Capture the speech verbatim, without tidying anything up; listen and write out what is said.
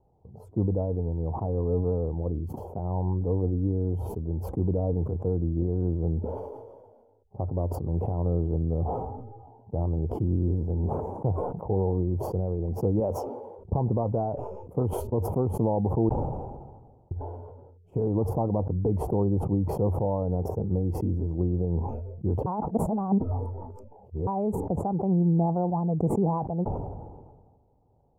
scuba diving in the Ohio River and what he's found over the years. I've been scuba diving for thirty years, and talk about some encounters in the down in the Keys and coral reefs and everything. So yes, pumped about that. First, let's first of all, before we Sherry, let's talk about the big story this week so far, and that's that Macy's is leaving. Your t- uh, listen on. Yeah. Guys, it's something you never wanted to see happen.